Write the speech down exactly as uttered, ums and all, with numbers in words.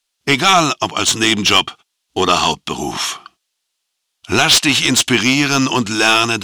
Egal ob als Nebenjob oder Hauptberuf. Lass dich inspirieren und lerne